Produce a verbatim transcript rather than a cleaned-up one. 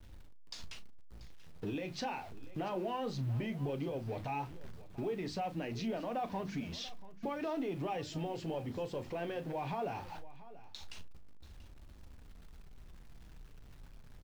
Lake Chad na once big body of water wey dey serve Nigeria and other countries, but e don dey dry small small because of climate wahala.